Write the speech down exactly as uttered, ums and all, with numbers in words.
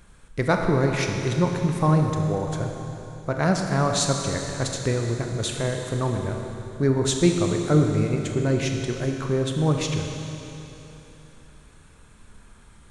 Evaporation is not confined to water, but as our subject has to deal with atmospheric phenomena, we will speak of it only in its relation to aqueous moisture.